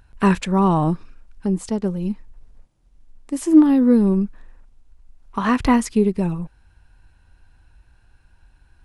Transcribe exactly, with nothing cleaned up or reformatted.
After all, unsteadily, this is my room. I'll have to ask you to go.